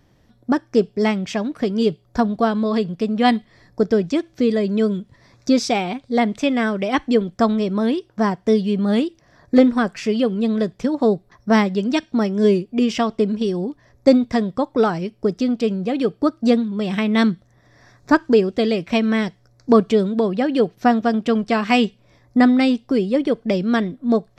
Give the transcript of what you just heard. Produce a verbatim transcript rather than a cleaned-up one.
bắt kịp làn sóng khởi nghiệp thông qua mô hình kinh doanh của tổ chức phi lợi nhuận, chia sẻ làm thế nào để áp dụng công nghệ mới và tư duy mới, linh hoạt sử dụng nhân lực thiếu hụt và dẫn dắt mọi người đi sâu tìm hiểu tinh thần cốt lõi của chương trình giáo dục quốc dân mười hai năm. Phát biểu tại lễ khai mạc, Bộ trưởng Bộ Giáo dục Phan Văn Trung cho hay, năm nay Quỹ Giáo dục đẩy mạnh một